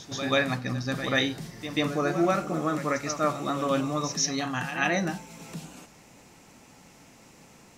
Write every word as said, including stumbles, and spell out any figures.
jugar en la que nos dé por ahí tiempo de jugar. Como ven, por aquí estaba jugando el modo que se llama Arena.